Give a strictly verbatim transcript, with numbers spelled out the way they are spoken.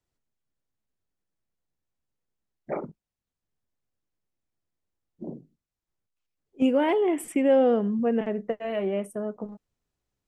Igual ha sido, bueno, ahorita ya he estado como